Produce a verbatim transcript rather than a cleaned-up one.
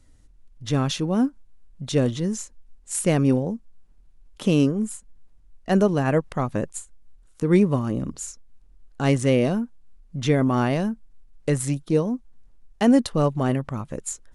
Joshua, Judges, Samuel, Kings, and the latter prophets, three volumes. Isaiah, Jeremiah, Ezekiel, and the twelve minor prophets,